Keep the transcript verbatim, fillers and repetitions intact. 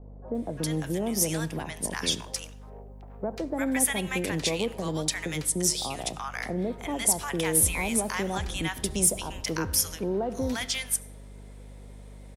of the New Zealand, New Zealand Women's, Women's National Team. team. Representing, Representing my country, country in global tournaments is a huge honor. And in this, and this podcast series, I'm lucky, I'm lucky enough to be speaking to absolute legends, legends